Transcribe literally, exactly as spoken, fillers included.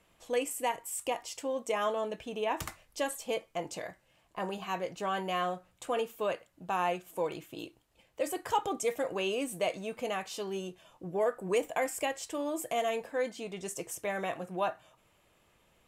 place that sketch tool down on the P D F, just hit enter. And we have it drawn now twenty foot by forty feet. There's a couple different ways that you can actually work with our sketch tools, and I encourage you to just experiment with what